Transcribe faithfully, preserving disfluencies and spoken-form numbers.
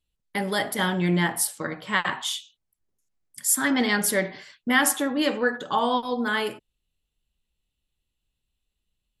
and let down your nets for a catch." Simon answered, "Master, we have worked all night